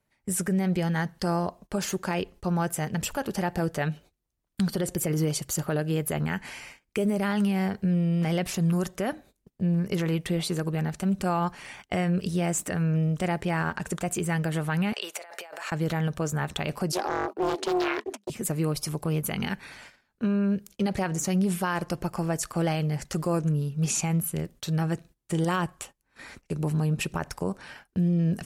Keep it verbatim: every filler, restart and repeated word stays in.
zgnębiona, to poszukaj pomocy, na przykład u terapeuty, który specjalizuje się w psychologii jedzenia. Generalnie m, najlepsze nurty, m, jeżeli czujesz się zagubiona w tym, to m, jest m, terapia akceptacji i zaangażowania i terapia behawioralno-poznawcza, jak chodzi o leczenie takich zawiłości wokół jedzenia. M, I naprawdę, słuchaj, nie warto pakować kolejnych tygodni, miesięcy, czy nawet lat, jak było w moim przypadku,